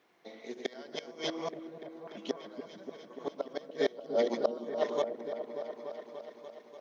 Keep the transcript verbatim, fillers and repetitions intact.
este año y que profundamente la